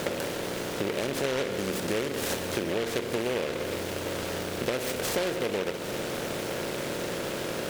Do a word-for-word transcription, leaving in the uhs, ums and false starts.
We enter these gates to worship the Lord. Thus says the Lord of